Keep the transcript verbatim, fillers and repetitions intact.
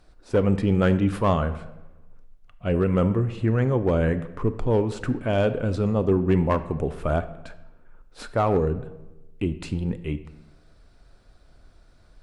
seventeen ninety-five. I remember hearing a wag propose to add as another remarkable fact, scoured eighteen eighty.